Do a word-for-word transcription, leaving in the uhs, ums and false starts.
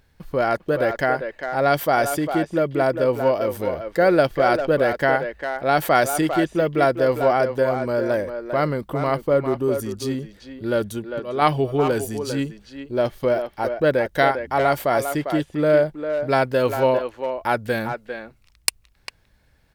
ƒe akpe ɖeka alafa asiekɛ kple blaade-vɔ-eve ke le ƒe akpe ɖeka alafa asiekɛ kple blaade-vɔ-ade me le Kwame Nkrumah ƒe ɖoɖozi dzi le dukplɔla xoxo le zi dzi le ƒe akpe ɖeka alafa asiekɛ kple blaade-vɔ-ade.